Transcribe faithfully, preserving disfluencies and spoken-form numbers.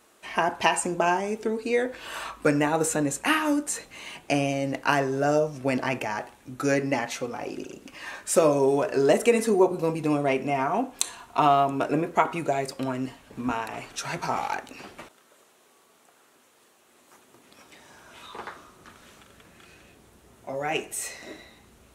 passing by through here, but now the sun is out and I love when I got good natural lighting. So let's get into what we're going to be doing right now. Um, let me prop you guys on my tripod. All right.